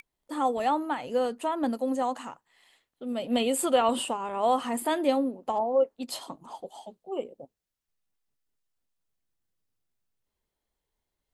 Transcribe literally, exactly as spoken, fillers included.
它我要买一个专门的公交卡，就每每一次都要刷，然后还三点五刀一程，好好贵的。